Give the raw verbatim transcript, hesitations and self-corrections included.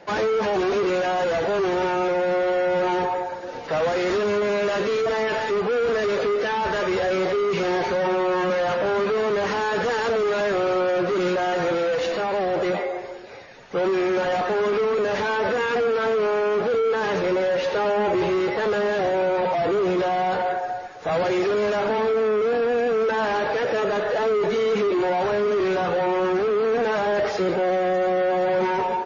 فويل للذين يكتبون الكتاب بأيديهم ثم يقولون هذا من عند الله ليشتروا به ثم يقولون هذا من عند الله ليشتروا به ثمنا قليلا فويل لهم مما كتبت أيديهم وويل لهم مما يكسبون.